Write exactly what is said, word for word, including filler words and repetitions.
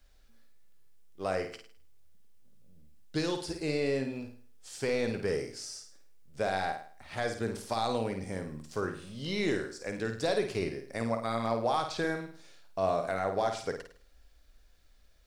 like built-in fan base that has been following him for years, and they're dedicated. And when I watch him, uh, and I watch the